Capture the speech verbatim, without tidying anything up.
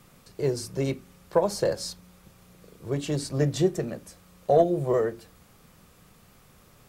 is the process which is legitimate, overt,